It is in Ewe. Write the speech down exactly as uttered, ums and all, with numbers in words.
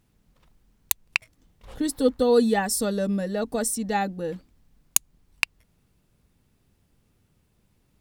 Kristotɔwo yia sɔleme le kɔsiɖa gbe.